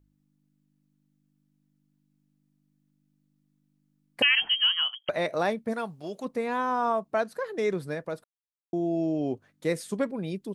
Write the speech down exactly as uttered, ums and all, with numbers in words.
É, lá em Pernambuco tem a Praia dos Carneiros, né? Praia dos- o, que é super bonito,